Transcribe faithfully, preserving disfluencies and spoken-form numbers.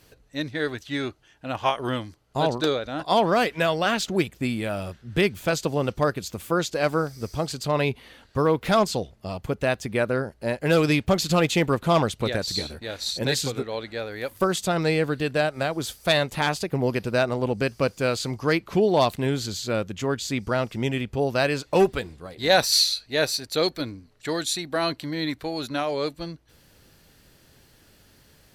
in here with you in a hot room. Let's all, do it, huh? All right. Now, last week, the uh, big festival in the park, it's the first ever. The Punxsutawney Borough Council uh, put that together. Uh, no, the Punxsutawney Chamber of Commerce put yes, that together. Yes, and they this put is it all together, yep. First time they ever did that, and that was fantastic, and we'll get to that in a little bit. But uh, some great cool-off news is uh, the George C. Brown Community Pool. That is open right now. Yes, yes, it's open. George C. Brown Community Pool is now open.